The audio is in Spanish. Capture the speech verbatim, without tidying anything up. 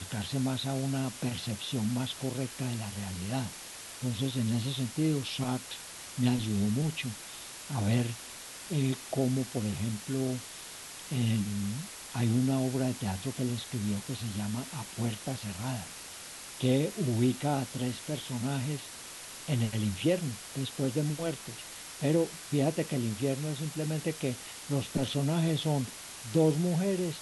acercarse más a una percepción más correcta de la realidad. Entonces, en ese sentido, Sartre me ayudó mucho a ver eh, cómo, por ejemplo, eh, hay una obra de teatro que él escribió que se llama A Puerta Cerrada, que ubica a tres personajes en el infierno después de muertos. Pero fíjate que el infierno es simplemente que los personajes son dos mujeres